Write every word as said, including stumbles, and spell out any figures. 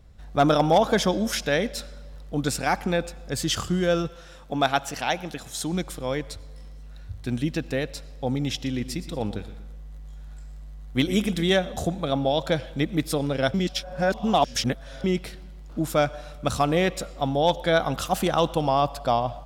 Wenn man am Morgen schon aufsteht und es regnet, es ist kühl und man hat sich eigentlich auf die Sonne gefreut, dann leidet dort auch meine stille Zeit darunter. Weil irgendwie kommt man am Morgen nicht mit so einer Abschnittung auf. Man kann nicht am Morgen an den Kaffeeautomat gehen